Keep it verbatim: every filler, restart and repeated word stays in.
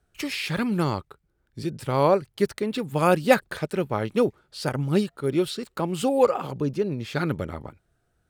یہ چھ شرمناک ز درٛال کتھ کٔنۍ چھ واریاہ خطرٕ واجنیٚو سرمایہ کٲریو سۭتۍ کمزور آبٲدین نشانہٕ بناوان۔